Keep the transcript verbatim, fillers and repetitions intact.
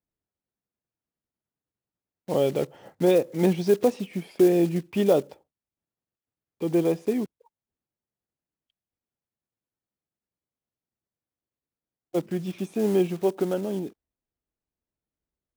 Ouais, d'accord. Mais mais je sais pas si tu fais du pilates. Tu as déjà essayé ou pas plus difficile, mais je vois que maintenant il